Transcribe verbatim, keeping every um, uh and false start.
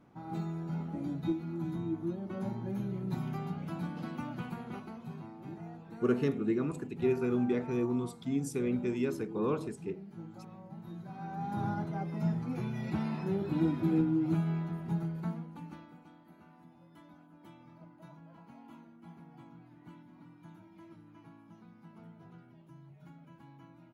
Por ejemplo, digamos que te quieres dar un viaje de unos quince, veinte días a Ecuador, si es que...